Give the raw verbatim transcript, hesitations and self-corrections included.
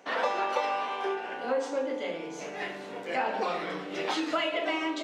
Those were the days. God, she played the banjo.